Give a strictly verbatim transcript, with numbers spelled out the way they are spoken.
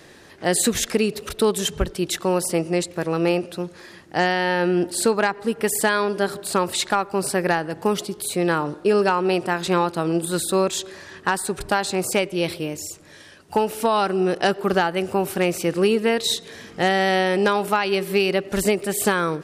subscrito por todos os partidos com assento neste Parlamento, sobre a aplicação da redução fiscal consagrada constitucional e legalmente à região autónoma dos Açores à sobretaxa em sete I R S. Conforme acordado em Conferência de Líderes, não vai haver apresentação